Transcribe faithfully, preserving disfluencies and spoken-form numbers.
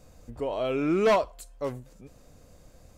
Got a lot of